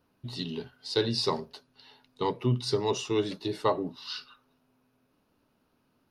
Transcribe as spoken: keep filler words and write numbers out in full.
Inutile, salissante, dans toute sa monstruosité farouche